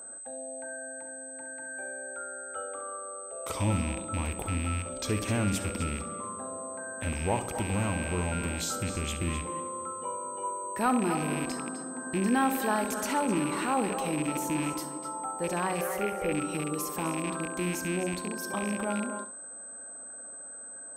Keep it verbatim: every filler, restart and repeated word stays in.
Come, my queen, take hands with me, and rock the ground whereon these sleepers be. Come, my lord, and in our flight tell me how it came this night that I sleeping here was found with these mortals on the ground.